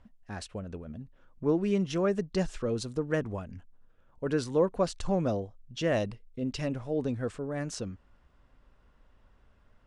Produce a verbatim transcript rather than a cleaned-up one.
asked one of the women. "Will we enjoy the death throes of the Red One? Or does Lorquas Tomel, Jed, intend holding her for ransom?"